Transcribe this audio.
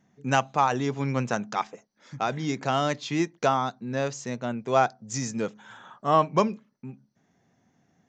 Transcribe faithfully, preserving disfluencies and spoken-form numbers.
n'a parlé pour nous connaître café. Habillé quarante-huit, quarante-neuf, cinquante-trois, dix-neuf. Um, bon